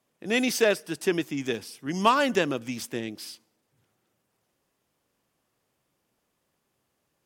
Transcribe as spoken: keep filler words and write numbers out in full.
And then he says to Timothy this, remind them of these things.